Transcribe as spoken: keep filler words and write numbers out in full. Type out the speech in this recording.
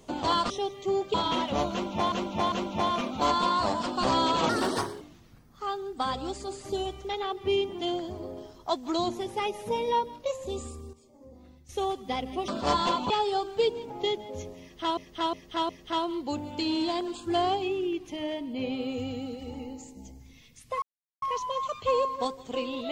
Han var ju så söt men han bytte och blåser sig själv upp till sist. Så därför har jag ju byttet han, han, han, han bort i en flöjtenest. Stackars man har pip och trill.